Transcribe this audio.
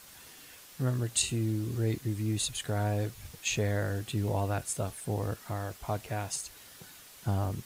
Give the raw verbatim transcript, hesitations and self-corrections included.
Remember to rate, review, subscribe, share, do all that stuff for our podcast. Um,